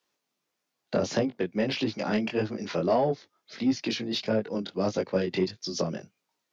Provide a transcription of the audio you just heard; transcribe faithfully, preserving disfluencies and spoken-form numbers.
Das hängt mit menschlichen Eingriffen in Verlauf, Fließgeschwindigkeit und Wasserqualität zusammen.